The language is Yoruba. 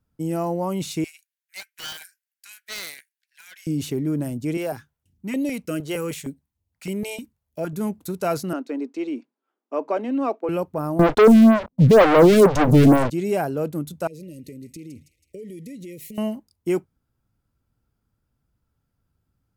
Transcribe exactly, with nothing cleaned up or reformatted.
èèyàn wọn ń ṣe nípa tó bẹ́ẹ̀ lórí ìṣèlú Nàìjíríà. Nínú ìtànjẹ oṣù kínní ọdún two thousand twenty-three, ọ̀kan nínú ọ̀pọ̀lọpọ̀ àwọn tó ń bọ̀ lọ́wọ́ ìdìbò Nàìjíríà lọ́dún two thousand twenty-three, olùdíje fún ipò